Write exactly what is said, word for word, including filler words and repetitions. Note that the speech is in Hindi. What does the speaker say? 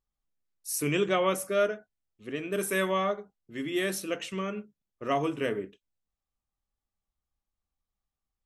सुनील गावस्कर, वीरेंद्र सहवाग, वीवीएस लक्ष्मण, राहुल द्रविड़।